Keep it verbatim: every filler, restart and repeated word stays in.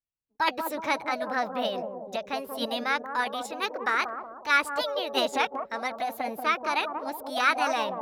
बड्ड सुखद अनुभव भेल जखन सिनेमाक ऑडिशनक बाद कास्टिंग निर्देशक हमर प्रशंसा करैत मुस्किया देलनि।